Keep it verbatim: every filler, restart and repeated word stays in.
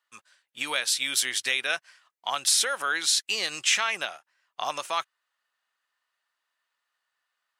U S users' data on servers in China. On the Fox